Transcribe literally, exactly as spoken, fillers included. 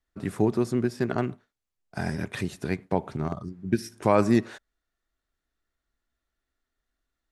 die Fotos ein bisschen an. Äh, da kriege ich direkt Bock, ne? Also du bist quasi